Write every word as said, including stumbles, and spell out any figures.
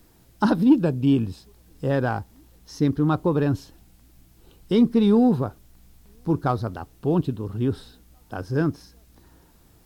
A vida deles era sempre uma cobrança. Em Criúva, por causa da ponte do Rio das Antas,